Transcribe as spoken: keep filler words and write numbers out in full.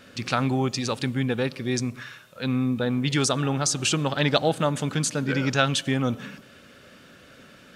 Die klang gut, die ist auf den Bühnen der Welt gewesen. In deinen Videosammlungen hast du bestimmt noch einige Aufnahmen von Künstlern, die ja. die Gitarren spielen. Und